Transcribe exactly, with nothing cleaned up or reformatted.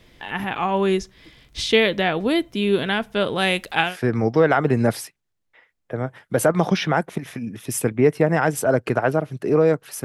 I had always shared that with you, and I felt like I في موضوع العامل النفسي. تمام، بس قبل ما اخش معاك في في في السلبيات، يعني عايز اسالك كده، عايز اعرف انت ايه رايك في